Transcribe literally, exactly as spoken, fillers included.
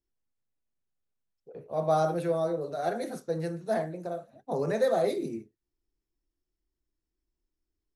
और बाद में शुभम आके बोलता है, अरे नहीं सस्पेंशन से तो हैंडलिंग करा, होने दे भाई।